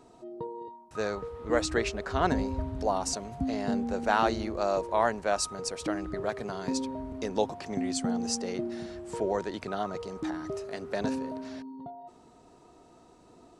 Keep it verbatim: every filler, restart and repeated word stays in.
The restoration economy blossom, and the value of our investments are starting to be recognized in local communities around the state for the economic impact and benefit.